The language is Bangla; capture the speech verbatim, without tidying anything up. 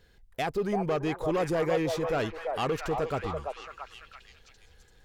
এতদিন বাদে খোলা জায়গায় এসে তাই আড়ষ্টতা কাটেনি